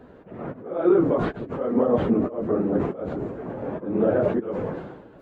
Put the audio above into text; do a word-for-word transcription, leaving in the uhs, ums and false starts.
I live about five miles from the pub and my classes, and I have to get up